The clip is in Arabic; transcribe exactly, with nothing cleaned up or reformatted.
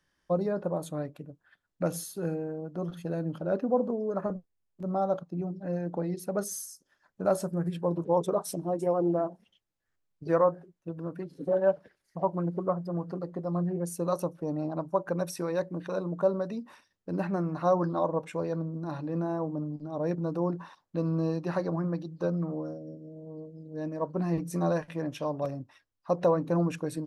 قرية تبع سوهاج كده. بس آه، دول خلاني وخالاتي، وبرضه لحد ما علاقتي بيهم آه، كويسة. بس للأسف ما فيش برضه تواصل أحسن حاجة، ولا زيارات ما فيش كفاية، بحكم إن كل واحد زي ما قلت لك كده منهي. بس للأسف يعني أنا بفكر نفسي وإياك من خلال المكالمة دي إن إحنا نحاول نقرب شوية من أهلنا ومن قرايبنا دول، لأن دي حاجة مهمة جدا، ويعني ربنا هيجزينا عليها خير إن شاء الله يعني، حتى وإن كانوا مش كويسين.